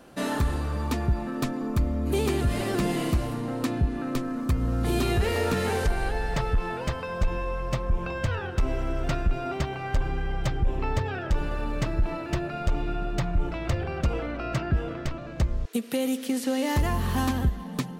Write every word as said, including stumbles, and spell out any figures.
Nipe likizo ya raha,